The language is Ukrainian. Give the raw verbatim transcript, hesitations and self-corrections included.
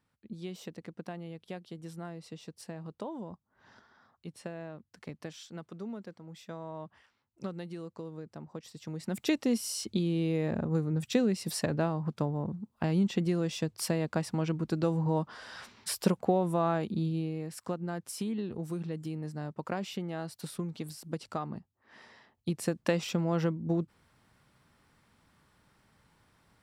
Є ще таке питання, як, як я дізнаюся, що це готово. І це таке теж на подумати, тому що одне діло, коли ви там хочете чомусь навчитись, і ви навчились, і все, да, готово. А інше діло, що це якась може бути довгострокова і складна ціль у вигляді, не знаю, покращення стосунків з батьками. І це те, що може бути